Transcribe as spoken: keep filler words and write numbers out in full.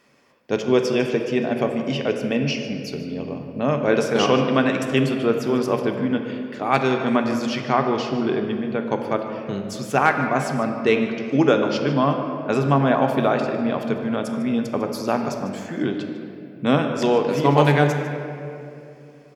darüber zu reflektieren, einfach wie ich als Mensch funktioniere. Ne? Weil das ja, ja schon immer eine Extremsituation ist auf der Bühne, gerade wenn man diese Chicago-Schule irgendwie im Hinterkopf hat, mhm. zu sagen, was man denkt oder noch schlimmer, also das machen wir ja auch vielleicht irgendwie auf der Bühne als Comedians, aber zu sagen, was man fühlt. Ne? So, das ist nochmal eine ganz